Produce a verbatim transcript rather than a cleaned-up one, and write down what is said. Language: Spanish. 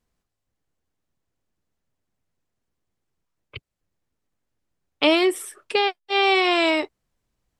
Es que